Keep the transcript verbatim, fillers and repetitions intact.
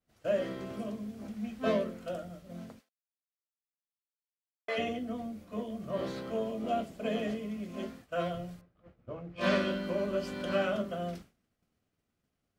Bello mi porta e non conosco la fretta, non cerco la strada